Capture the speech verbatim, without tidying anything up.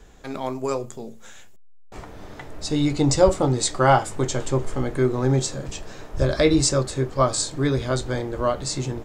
and on Whirlpool. So you can tell from this graph, which I took from a Google image search, that A D C L two plus really has been the right decision.